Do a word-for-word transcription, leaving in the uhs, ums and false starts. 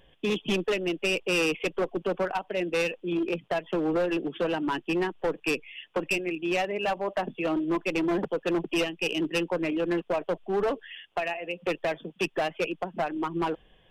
y simplemente eh, se preocupó por aprender y estar seguro del uso de la máquina. ¿Por qué? Porque en el día de la votación no queremos después que nos pidan que entren con ellos en el cuarto oscuro para despertar suspicacia y pasar más mal